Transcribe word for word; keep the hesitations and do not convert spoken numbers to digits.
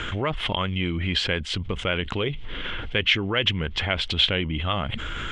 rough on you," he said sympathetically, "that your regiment has to stay behind."